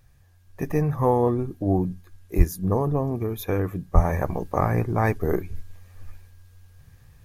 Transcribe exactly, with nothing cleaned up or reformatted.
Tettenhall Wood is no longer served by a mobile library.